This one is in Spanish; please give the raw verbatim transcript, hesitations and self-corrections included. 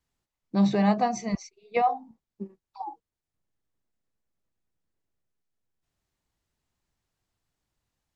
No suena tan sencillo.